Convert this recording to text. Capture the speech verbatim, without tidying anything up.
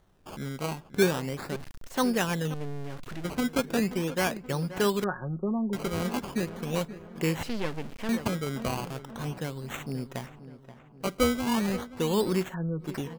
그 안에서 성장하는 능력, 그리고 선택한 기회가 영적으로 안전한 곳이라는 확신을 통해 내 실력은 향상된다라고 강조하고 있습니다. 어떤 상황에서도 우리 자녀들이